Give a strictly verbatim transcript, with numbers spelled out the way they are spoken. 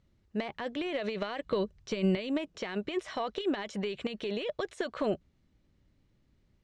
मैं अगले रविवार को चेन्नई में चैंपियंस हॉकी मैच देखने के लिए उत्सुक हूँ।